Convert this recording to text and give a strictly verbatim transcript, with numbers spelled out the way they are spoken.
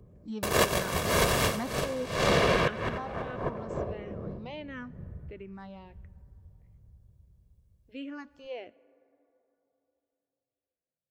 Je vykonána metu a svatá podle svého jména, tedy maják. Výhled je